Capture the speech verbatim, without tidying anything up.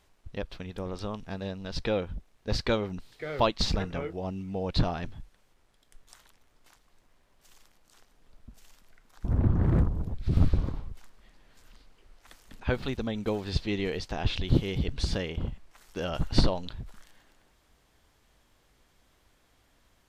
Yep, twenty dollars on, and then let's go. Let's go and go. fight Slender go. one more time. Hopefully the main goal of this video is to actually hear him say the song.